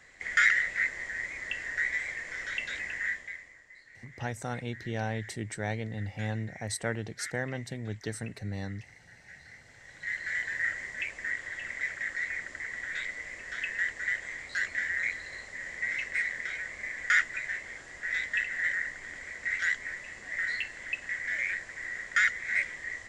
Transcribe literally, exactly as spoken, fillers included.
Python A P I to Dragon in hand, I started experimenting with different commands.